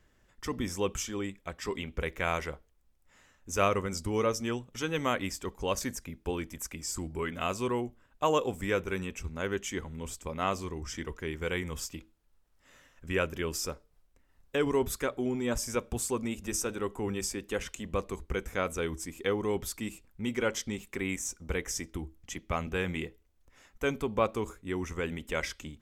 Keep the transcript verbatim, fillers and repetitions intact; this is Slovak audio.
čo by zlepšili a čo im prekáža. Zároveň zdôraznil, že nemá ísť o klasický politický súboj názorov, ale o vyjadrenie čo najväčšieho množstva názorov širokej verejnosti. Vyjadril sa: Európska únia si za posledných desať rokov nesie ťažký batoh predchádzajúcich európskych, migračných kríz, Brexitu či pandémie. Tento batoh je už veľmi ťažký